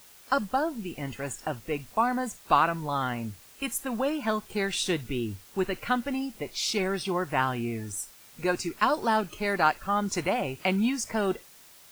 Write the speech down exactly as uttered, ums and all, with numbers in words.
above the interest of Big Pharma's bottom line. It's the way healthcare should be, with a company that shares your values. Go to Out Loud Care dot com today and use code